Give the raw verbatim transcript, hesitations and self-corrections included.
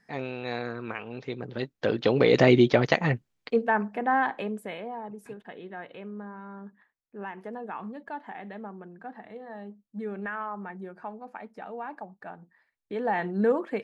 ăn à, mặn thì mình phải tự chuẩn bị ở đây đi cho chắc ăn. Yên tâm, cái đó em sẽ à, đi siêu thị rồi em à, làm cho nó gọn nhất có thể để mà mình có thể à, vừa no mà vừa không có phải chở quá cồng kềnh. Chỉ là nước thì